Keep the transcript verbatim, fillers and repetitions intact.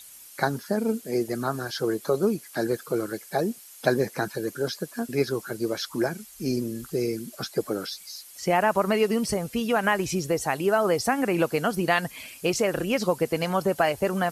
cáncer eh, de mama sobre todo, y tal vez colorectal, tal vez cáncer de próstata, riesgo cardiovascular y de osteoporosis. Se hará por medio de un sencillo análisis de saliva o de sangre y lo que nos dirán es el riesgo que tenemos de padecer una